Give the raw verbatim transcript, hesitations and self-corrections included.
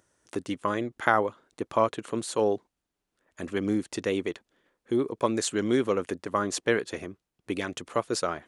The divine power departed from Saul and removed to David, who, upon this removal of the divine spirit to him, began to prophesy.